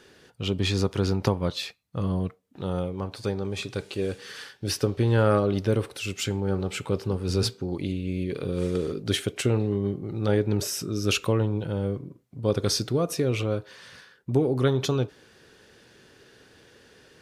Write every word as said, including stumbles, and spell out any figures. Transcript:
żeby się zaprezentować. O, mam tutaj na myśli takie wystąpienia liderów, którzy przejmują na przykład nowy zespół i doświadczyłem na jednym z, ze szkoleń, była taka sytuacja, że było ograniczone